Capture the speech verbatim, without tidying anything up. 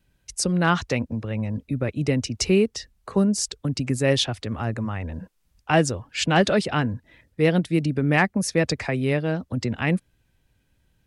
zum Nachdenken bringen über Identität, Kunst und die Gesellschaft im Allgemeinen. Also, schnallt euch an, während wir die bemerkenswerte Karriere und den Einfluss